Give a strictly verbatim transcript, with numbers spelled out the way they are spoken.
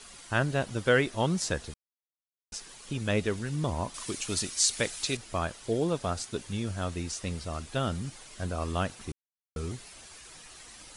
and at the very onset of this, he made a remark which was expected by all of us that knew how these things are done and are likely to go.